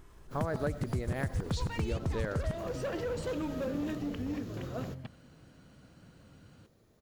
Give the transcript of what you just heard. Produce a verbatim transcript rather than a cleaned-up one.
How I'd like to be an actress and be up there.